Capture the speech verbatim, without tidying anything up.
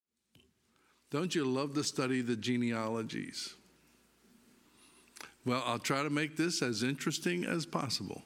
Don't you love to study the genealogies? Well, I'll try to make this as interesting as possible.